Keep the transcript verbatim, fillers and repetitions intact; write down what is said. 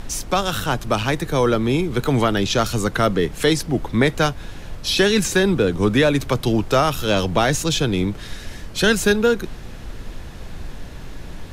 ספר אחת בהייטק העולמי, וכמובן האישה החזקה בפייסבוק, מטה, שריל סנדברג, הודיעה על התפטרותה אחרי ארבע עשרה שנים. שריל סנדברג